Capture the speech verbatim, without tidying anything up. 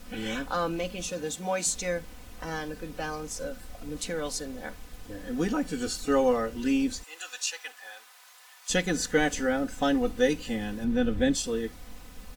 Yeah. Um, making sure there's moisture and a good balance of materials in there. Yeah, and we like to just throw our leaves into the chicken pen. Chickens scratch around, find what they can, and then eventually